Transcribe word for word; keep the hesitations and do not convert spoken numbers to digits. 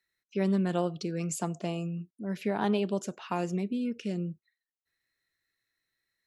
if you're in the middle of doing something, or if you're unable to pause, maybe you can